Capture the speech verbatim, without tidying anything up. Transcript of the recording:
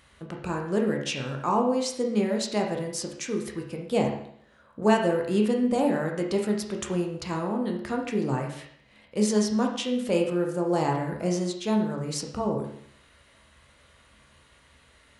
upon literature, always the nearest evidence of truth we can get, whether even there the difference between town and country life is as much in favor of the latter as is generally supposed.